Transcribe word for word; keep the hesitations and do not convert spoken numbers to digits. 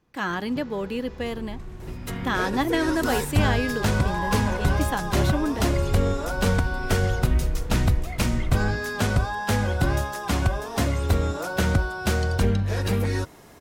കാറിന്റെ ബോഡി റിപ്പയറിന് താങ്ങാനാവുന്ന പൈസയേ ആയുള്ളൂ എന്നതിൽ എനിക്ക് സന്തോഷമുണ്ട്.